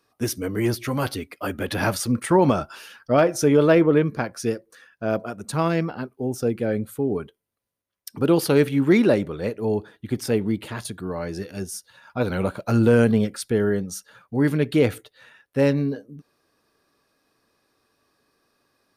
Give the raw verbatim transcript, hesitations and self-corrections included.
this memory is traumatic. I better have some trauma, right? So your label impacts it uh, at the time and also going forward. But also if you relabel it, or you could say recategorize it as, I don't know, like a learning experience or even a gift, then